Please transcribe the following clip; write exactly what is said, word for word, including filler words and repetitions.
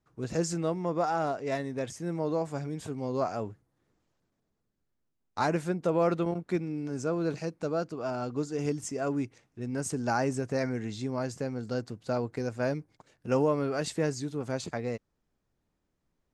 وتحس ان هم بقى يعني دارسين الموضوع وفاهمين في الموضوع قوي. عارف انت برضو ممكن نزود الحتة بقى تبقى جزء هيلسي قوي للناس اللي عايزة تعمل ريجيم وعايزة تعمل دايت وبتاع وكده، فاهم؟ اللي هو ما يبقاش فيها زيوت وما فيهاش حاجات.